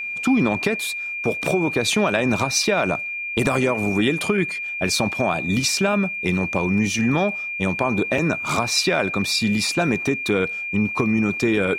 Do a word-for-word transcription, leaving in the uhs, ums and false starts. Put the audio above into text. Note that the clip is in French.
Tout une enquête pour provocation à la haine raciale. Et d'ailleurs, vous voyez le truc, elle s'en prend à l'islam et non pas aux musulmans, et on parle de haine raciale, comme si l'islam était euh, une communauté euh,